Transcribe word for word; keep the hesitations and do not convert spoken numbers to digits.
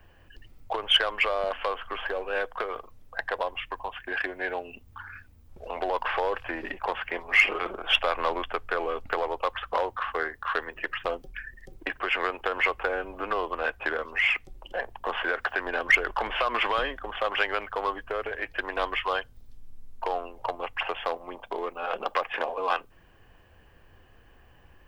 quando chegámos à fase crucial da época, acabámos por conseguir reunir um, um bloco forte e, e conseguimos uh, estar na luta pela, pela volta a Portugal, que foi, que foi muito importante. E depois no Grande Prémio J N de novo, né? Tivemos, bem, considero que terminámos, começámos bem, começámos em grande com uma vitória e terminámos bem com, com uma prestação muito boa na, na parte final do ano.